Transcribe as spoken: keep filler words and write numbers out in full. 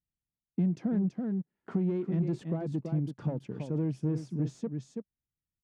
in turn, turn create, create and describe and the team's culture. culture. So there's this reciprocal